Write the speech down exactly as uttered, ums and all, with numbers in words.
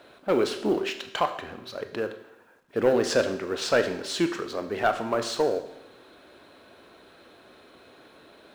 I was foolish to talk to him as I did. It only set him to reciting the sutras on behalf of my soul.